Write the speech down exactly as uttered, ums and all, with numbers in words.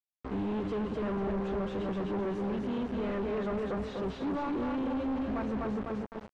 I dzięki temu przenoszę się do Gruzji, gdzie wieżą wieżą szczęśliwą i bardzo, bardzo, bardzo